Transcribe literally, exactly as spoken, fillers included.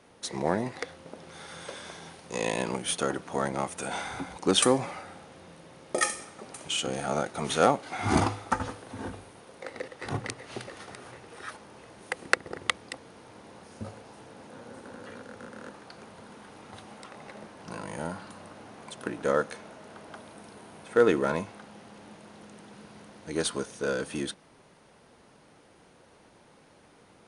This morning, and we've started pouring off the glycerol. I'll show you how that comes out. There we are. It's pretty dark. It's fairly runny. I guess with uh, if you use